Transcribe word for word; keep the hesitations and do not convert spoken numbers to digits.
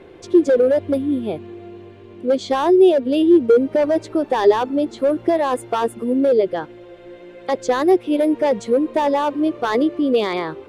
की जरूरत नहीं है। विशाल ने अगले ही दिन कवच को तालाब में छोड़कर आसपास घूमने लगा। अचानक हिरण का झुंड तालाब में पानी पीने आया।